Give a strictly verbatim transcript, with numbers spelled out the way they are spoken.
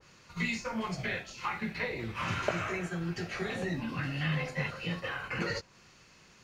Be someone's bitch. I could pay you. He thinks I went to prison. We're not exactly a doctor.